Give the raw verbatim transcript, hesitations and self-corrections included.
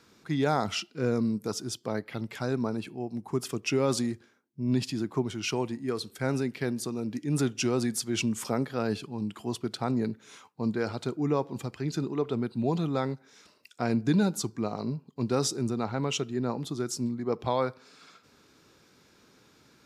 Ja, ähm, das ist bei Cancale, meine ich, oben kurz vor Jersey. Nicht diese komische Show, die ihr aus dem Fernsehen kennt, sondern die Insel Jersey zwischen Frankreich und Großbritannien. Und er hatte Urlaub und verbringt den Urlaub damit, monatelang ein Dinner zu planen und das in seiner Heimatstadt Jena umzusetzen. Lieber Paul,